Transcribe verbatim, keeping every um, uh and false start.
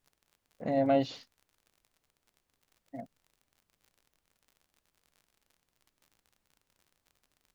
É, mas é,